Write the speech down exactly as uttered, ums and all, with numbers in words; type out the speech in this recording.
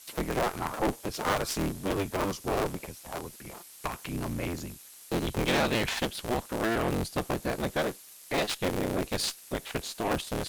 figured out, and I hope this Odyssey really goes well, because that would be fucking amazing. And you can get out there, ships walk around and stuff like that, like that. Ash gave me like a, like for stars to